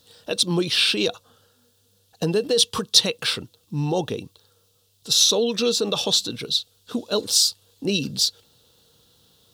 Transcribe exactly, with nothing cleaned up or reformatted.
That's Moshia. And then there's protection, Mogain. The soldiers and the hostages. Who else needs